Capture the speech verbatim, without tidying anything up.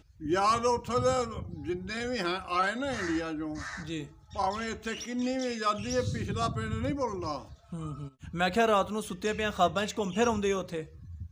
ਯਾਦ ਉੱਥੋਂ ਦੇ ਜਿੰਨੇ ਵੀ ਹੈ ਆਏ ਨਾ ਇੰਡੀਆ ਚੋਂ ਜੀ, ਭਾਵੇਂ ਇੱਥੇ ਕਿੰਨੀ ਵੀ ਆਜ਼ਾਦੀ ਹੈ, ਪਿਛਲਾ ਪਿੰਡ ਨਹੀਂ ਭੁੱਲਦਾ। ਮੈਂ ਕਿਹਾ ਰਾਤ ਨੂੰ ਸੁੱਤੇ ਪਿਆ ਖਾਬਾਂ 'ਚ ਘੁੰਮ ਫਿਰ ਆਉਂਦੇ ਹੋ ਉੱਥੇ?